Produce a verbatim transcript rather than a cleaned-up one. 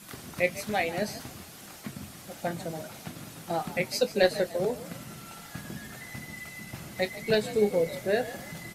x minus uh, x plus two x plus two whole square